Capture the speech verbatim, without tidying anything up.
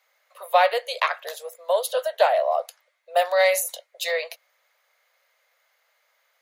provided the actors with most of their dialogue, memorized during